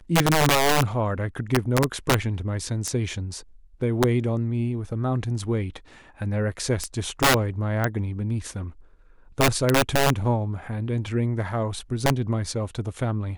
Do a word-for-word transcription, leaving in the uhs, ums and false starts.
Even in my own heart I could give no expression to my sensations. They weighed on me with a mountain's weight, and their excess destroyed my agony beneath them. Thus I returned home, and entering the house presented myself to the family.